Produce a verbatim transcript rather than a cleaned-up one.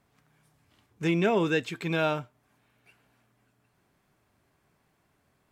they know that you can uh,